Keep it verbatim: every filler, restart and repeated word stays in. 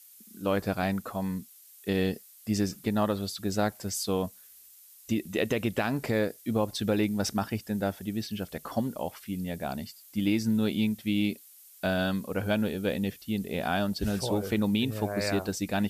Leute reinkommen, äh, dieses, genau das, was du gesagt hast, so die, der, der Gedanke, überhaupt zu überlegen, was mache ich denn da für die Wissenschaft, der kommt auch vielen ja gar nicht. Die lesen nur irgendwie ähm, oder hören nur über N F T und A I und sind halt Voll. so phänomenfokussiert, ja, ja. dass sie gar nicht